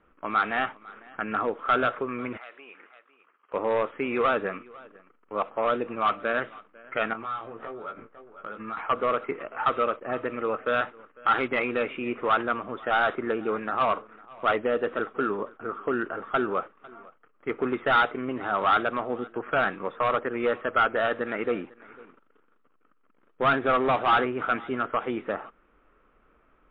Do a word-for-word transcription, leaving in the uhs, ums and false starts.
ومعناه أنه خلف من هابيل وهو وصي آدم. وقال ابن عباس كان معه توأم، ولما حضرت, حضرت آدم الوفاة عهد إلى شيث وعلمه ساعات الليل والنهار وعبادة الخلوة في كل ساعة منها، وعلمه بالطوفان، وصارت الرياسة بعد آدم إليه، وأنزل الله عليه خمسين صحيفة